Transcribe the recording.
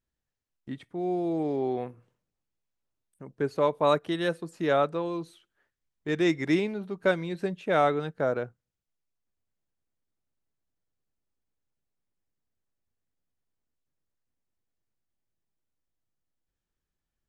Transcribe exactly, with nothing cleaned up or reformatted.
E, tipo, o pessoal fala que ele é associado aos peregrinos do Caminho de Santiago, né, cara?